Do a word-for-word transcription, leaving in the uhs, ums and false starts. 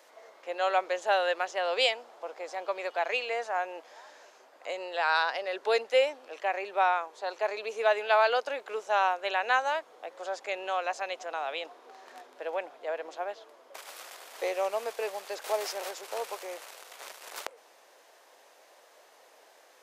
que no lo han pensado demasiado bien, porque se han comido carriles, han, en, la, en el puente el carril va, o sea, el carril bici va de un lado al otro y cruza de la nada, hay cosas que no las han hecho nada bien, pero bueno, ya veremos a ver. Pero no me preguntes cuál es el resultado porque